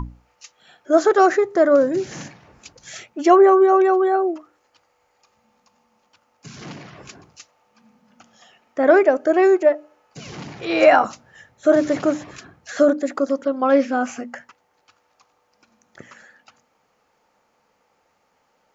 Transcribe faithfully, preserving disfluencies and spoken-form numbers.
Lass doch shit dois. Yo, yo, yo, yo, yo. Taruida, taruida. Jo. Sorry, teďko, sorry, teďko toto je malý zásek.